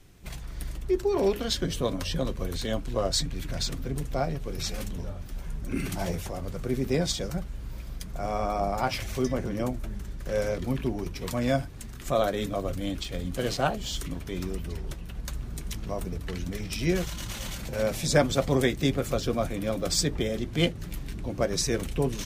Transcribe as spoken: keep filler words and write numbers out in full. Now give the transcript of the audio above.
E por outras que eu estou anunciando, por exemplo, a simplificação tributária, por exemplo, a reforma da Previdência, né? Ah, acho que foi uma reunião é, muito útil. Amanhã falarei novamente a empresários, no período logo depois do meio-dia. É, fizemos, aproveitei para fazer uma reunião da C P L P, compareceram todos